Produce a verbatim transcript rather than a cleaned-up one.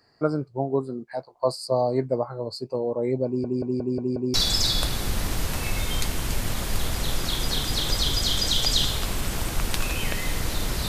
لازم تكون جزء من حياته الخاصة، يبدأ بحاجة بسيطة وقريبة ليه ليه ليه ليه ليه ليه.